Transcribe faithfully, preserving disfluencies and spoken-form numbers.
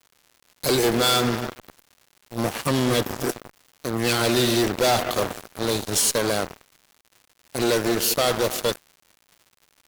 الإمام محمد بن علي الباقر عليه السلام الذي صادفت